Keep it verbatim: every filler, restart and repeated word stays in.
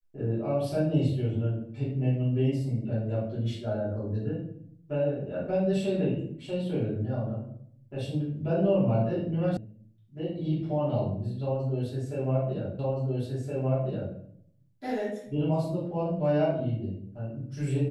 E, abi sen ne istiyorsun? Hani pek memnun değilsin yani yaptığın işle alakalı dedi. Ben, ya ben de şeyle şey söyledim ya ona. Ya şimdi ben normalde üniversitede iyi puan aldım. Bizim zamanımızda ÖSS vardı ya. Zamanımızda ÖSS vardı ya. Evet. Benim aslında puanım bayağı iyiydi. Yani